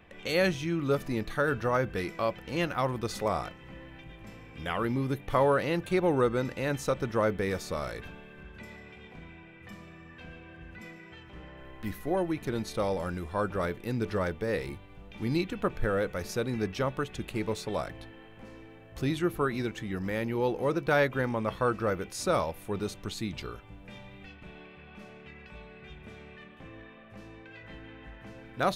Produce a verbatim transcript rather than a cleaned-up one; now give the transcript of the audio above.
as you lift the entire drive bay up and out of the slot. Now remove the power and cable ribbon and set the drive bay aside. Before we can install our new hard drive in the drive bay, we need to prepare it by setting the jumpers to cable select. Please refer either to your manual or the diagram on the hard drive itself for this procedure. Now